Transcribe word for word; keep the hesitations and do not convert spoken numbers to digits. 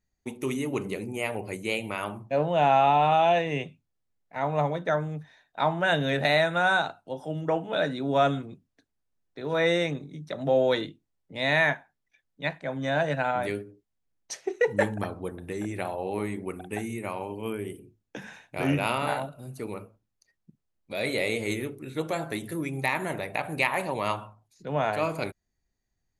tôi, tôi với Quỳnh giận nhau một thời gian mà ông. Đúng rồi, ông là không có trong, ông mới là người thêm đó, bộ khung đúng mới là Diệu Quỳnh, Tiểu Uyên với Trọng Bùi nha, nhắc cho ông nhớ vậy thôi. Nhưng nhưng mà Quỳnh đi rồi, Quỳnh đi rồi. Rồi Đi đó, sao? nói chung là bởi vậy thì lúc lúc đó thì cái nguyên đám là toàn đám gái không à, không Đúng rồi. có phần